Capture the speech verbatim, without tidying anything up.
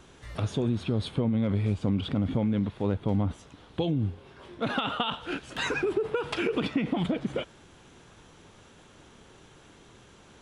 I saw these girls filming over here, so I'm just going to film them before they film us. Boom! Look at him.